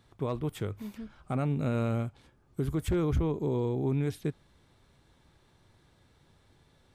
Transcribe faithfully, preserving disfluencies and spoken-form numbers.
актуалдуучу. Анан өзгөчө ошо университет